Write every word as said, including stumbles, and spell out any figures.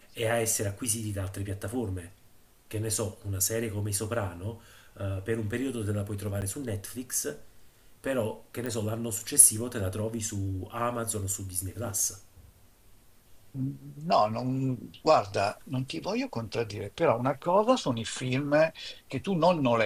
e a essere acquisiti da altre piattaforme. Che ne so, una serie come I Soprano uh, per un periodo te la puoi trovare su Netflix, però che ne so, l'anno successivo te la trovi su Amazon o su Disney Plus. No, non, guarda, non ti voglio contraddire, però una cosa sono i film che tu non noleggi.